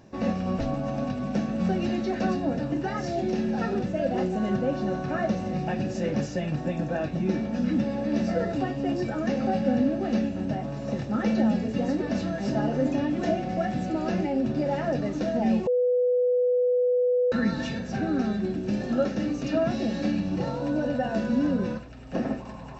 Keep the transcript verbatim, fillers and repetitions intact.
So you did your homework. Is that it? I would say that's an invasion of privacy. I could say the same thing about you. Looks like things aren't quite going your way, but since my job was done, I thought it was time to take what's mine and get out of this place. Creature. Hmm. Look who's talking. What about you?